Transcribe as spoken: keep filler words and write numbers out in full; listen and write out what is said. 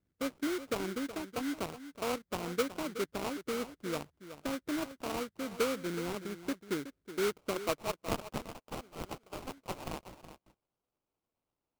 उसने चांदी का डंका और तांबे का जिताल पेश किया। सल्तनत काल के दो बुनियादी सिक्के एक सौ पचहत्तर